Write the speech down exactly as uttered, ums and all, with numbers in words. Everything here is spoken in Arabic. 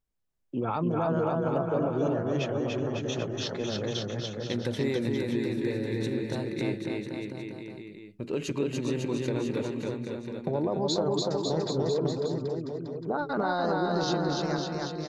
يا عم لا لا لا لا يلا بينا يا باشا، ماشي مفيش مشكلة يا باشا. انت فين انت فين الجيم بتاعك ايه؟ ما تقولش جولد جيم والكلام ده. والله بص انا بص انا بص لا انا جولد الجيم